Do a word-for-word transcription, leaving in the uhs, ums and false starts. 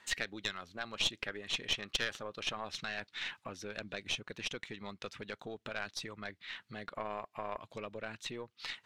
ez kb. Ugyanaz, nem most kevés és ilyen cselszavatosan használják az embergisőket, és tök, hogy mondtad, hogy a kooperáció meg, meg a, a, a kollaboráció.